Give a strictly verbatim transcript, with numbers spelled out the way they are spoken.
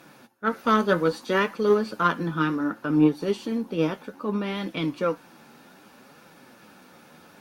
Her father was Jack Louis Ottenheimer, a musician, theatrical man, and joke.